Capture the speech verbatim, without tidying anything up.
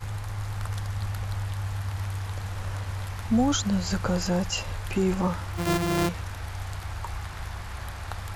можно заказать пиво